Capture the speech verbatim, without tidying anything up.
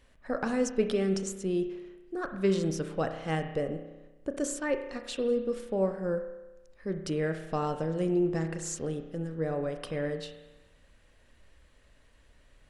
Her eyes began to see not visions of what had been, but the sight actually before her, her dear father leaning back asleep in the railway carriage.